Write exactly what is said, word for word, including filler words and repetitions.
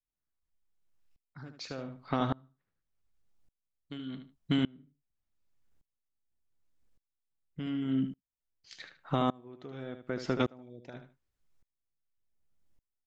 अच्छा। हाँ हाँ। हम्म हम्म हम्म। हाँ वो तो है, पैसा खत्म हो जाता है।